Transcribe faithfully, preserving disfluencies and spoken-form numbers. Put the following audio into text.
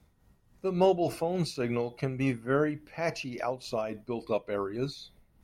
The mobile phone signal can be very patchy outside built-up areas.